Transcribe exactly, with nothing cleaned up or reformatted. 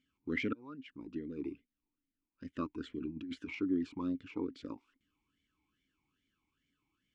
Where should I lunch, my dear lady? I thought this would induce the sugary smile to show itself.